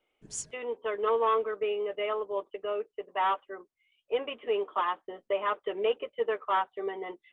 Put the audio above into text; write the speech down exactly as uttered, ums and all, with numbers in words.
students are no longer being available to go to the bathroom in between classes. They have to make it to their classroom and then